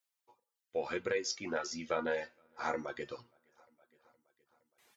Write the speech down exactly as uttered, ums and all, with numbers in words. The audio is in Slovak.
po hebrejsky nazývané Harmagedon.